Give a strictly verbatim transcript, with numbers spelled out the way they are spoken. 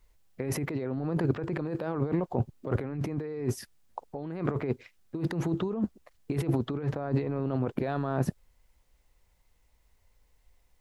Es decir, que llega un momento que prácticamente te vas a volver loco, porque no entiendes, o un ejemplo, que tuviste un futuro y ese futuro estaba lleno de una mujer que amas,